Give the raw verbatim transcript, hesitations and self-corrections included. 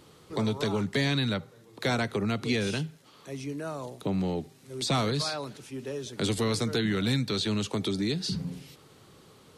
Cuando te golpean en la cara con una piedra, como sabes, eso fue bastante violento hace unos cuantos días.